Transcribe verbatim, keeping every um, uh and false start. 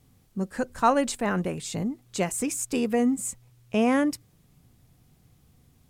McCook College Foundation, Jesse Stevens, and